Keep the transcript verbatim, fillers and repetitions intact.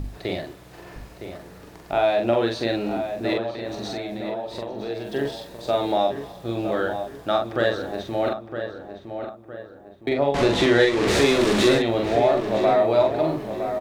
ten. ten. I noticed in the audience this evening also visitors, some of whom were not present this morning. Present this morning. We hope that you're able to feel the genuine warmth of our welcome.